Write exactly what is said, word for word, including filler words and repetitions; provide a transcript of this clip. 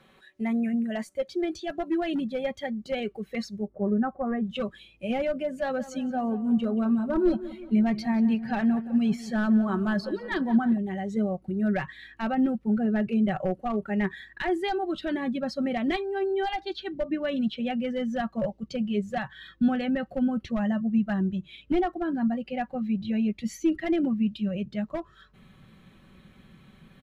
Nannyonnyola statement ya Bobi Wine gye yatadde ku Facebook olunaku olw'ejjo eyayogeza abasinga obungi obwama abamu ne batandika n'okumuyisaamu amaaso. Munnange omwami ono alazeewo okunyolwa abanuupu nga bwe bagenda okwawukana azeemu buto n'agibasomera. Nannyonnyola kiki Bobi Wine kye yagezezzaako okutegeeza muleme kumutwala bubi bambi. Ngenda kubanga mbalekerako vidiyo ye tusinkane mu vidiyo eddako.